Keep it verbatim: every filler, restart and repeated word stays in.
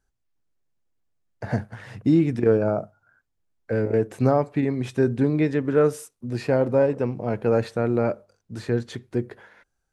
İyi gidiyor ya. Evet, ne yapayım? İşte dün gece biraz dışarıdaydım. Arkadaşlarla dışarı çıktık.